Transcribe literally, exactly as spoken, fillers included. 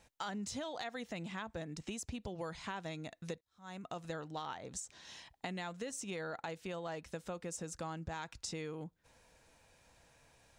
until everything happened, these people were having the time of their lives. And now this year, I feel like the focus has gone back to